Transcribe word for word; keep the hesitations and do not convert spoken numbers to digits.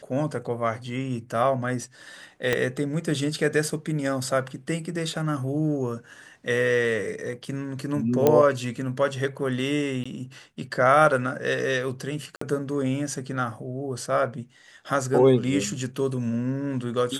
contra a covardia e tal, mas é, tem muita gente que é dessa opinião, sabe? Que tem que deixar na rua, é, é, que, não, que não Nossa, pode, que não pode recolher. E, e, cara, na- é, é, o trem fica dando doença aqui na rua, sabe? Rasgando o pois é. lixo de todo mundo, igual te